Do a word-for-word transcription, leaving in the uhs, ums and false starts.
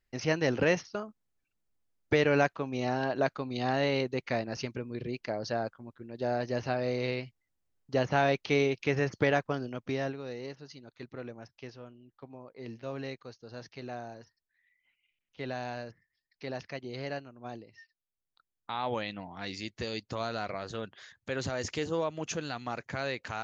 diferencian del resto, pero la comida, la comida de, de cadena siempre es muy rica, o sea, como que uno ya, ya sabe, ya sabe qué, qué se espera cuando uno pide algo de eso, sino que el problema es que son como el doble de costosas que las, que las, que las callejeras normales. Ah, bueno, ahí sí te doy toda la razón. Pero sabes que eso va mucho en la marca de cada